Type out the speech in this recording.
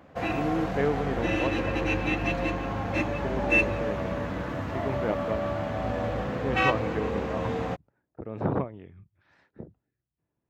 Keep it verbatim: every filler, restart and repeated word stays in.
그 배우분이 너무 좋았어요. 그리고 지금도 약간 좋아하는 배우인가 그런 상황이에요.